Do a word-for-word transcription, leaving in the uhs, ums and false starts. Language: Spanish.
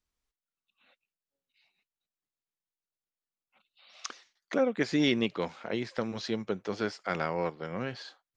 Claro que sí, Nico. Ahí estamos siempre entonces a la orden, ¿no es?